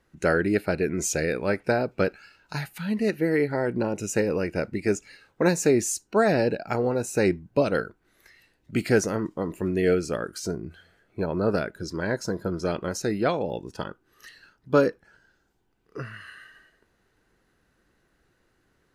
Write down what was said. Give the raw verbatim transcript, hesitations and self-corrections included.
dirty if I didn't say it like that, but I find it very hard not to say it like that, because when I say spread, I want to say butter, because I'm I'm from the Ozarks, and y'all know that because my accent comes out and I say y'all all the time. But